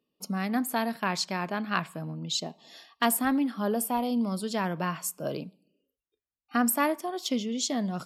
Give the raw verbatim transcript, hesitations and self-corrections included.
مطمئنم سر خرج کردن حرفمون میشه. از همین حالا سر این موضوع جر و بحث داریم. همسرتان رو چجوری شناخت؟